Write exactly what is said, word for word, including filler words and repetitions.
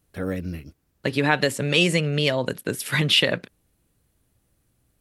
they're ending. Like you have this amazing meal that's this friendship.